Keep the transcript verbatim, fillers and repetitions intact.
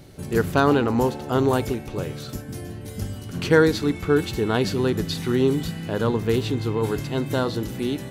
They are found in a most unlikely place. Precariously perched in isolated streams at elevations of over ten thousand feet,